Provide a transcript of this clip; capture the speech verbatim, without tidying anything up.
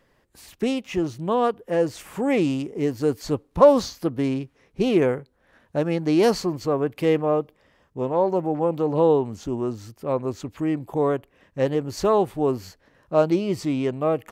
speech is not as free as it's supposed to be here. I mean, the essence of it came out when Oliver Wendell Holmes, who was on the Supreme Court and himself was uneasy and not